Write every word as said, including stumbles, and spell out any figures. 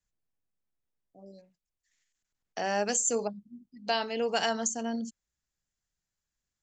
أيوة. آه بس وبعدين بعمله بقى مثلا.